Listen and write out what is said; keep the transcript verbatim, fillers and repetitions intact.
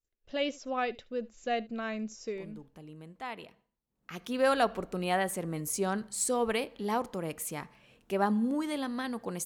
Place white with Z nine soon. Conducta alimentaria. Aquí veo la oportunidad de hacer mención sobre la ortorexia, que va muy de la mano con esta